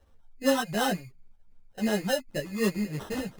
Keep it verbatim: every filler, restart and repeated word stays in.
You are done, and I hope that you will be received.